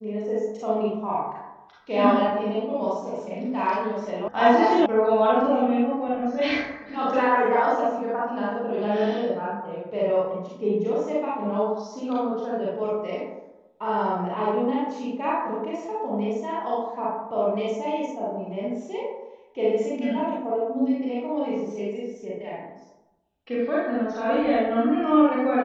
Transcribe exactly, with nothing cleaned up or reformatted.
Y ese es Tony Hawk, que ahora tiene como sesenta años. ¿no? Ah, sí, sí, pero como ahora todo lo mismo, pues no sé. No, claro, ya, o sea, sigue patinando, pero ya no es relevante. Pero que yo sepa que no sigo mucho el deporte, um, hay una chica, creo que es japonesa o japonesa y estadounidense, que dice que es la mejor del mundo y tiene como dieciséis, diecisiete años. Qué fuerte, no sabía, el nombre no lo recuerdo.